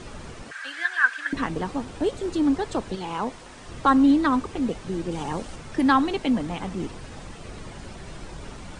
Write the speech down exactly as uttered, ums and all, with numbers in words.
ไอ้เรื่องราวที่มันผ่านไปแล้วเขาบอกเฮ้ยจริงๆมันก็จบไปแล้วตอนนี้น้องก็เป็นเด็กดีไปแล้วคือน้องไม่ได้เป็นเหมือนในอดีต